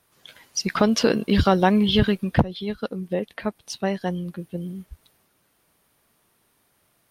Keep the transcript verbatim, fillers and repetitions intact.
Sie konnte in ihrer langjährigen Karriere im Weltcup zwei Rennen gewinnen.